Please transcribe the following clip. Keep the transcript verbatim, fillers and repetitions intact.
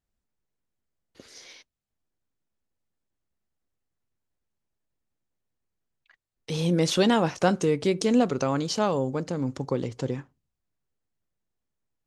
Eh, me suena bastante. ¿Qui- ¿Quién la protagoniza o cuéntame un poco la historia?